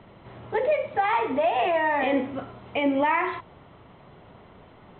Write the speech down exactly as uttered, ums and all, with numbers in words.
Look inside there. And and last